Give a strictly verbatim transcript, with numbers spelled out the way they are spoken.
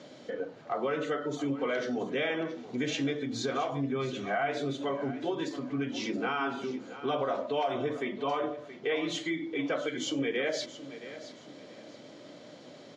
Agora a gente vai construir um colégio moderno, investimento de dezenove milhões de reais, uma escola com toda a estrutura de ginásio, laboratório, refeitório. É isso que Itaperiçu merece.